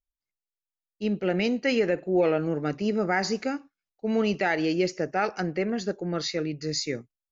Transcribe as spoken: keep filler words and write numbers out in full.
Implementa i adequa la normativa bàsica comunitària i estatal en temes de comercialització.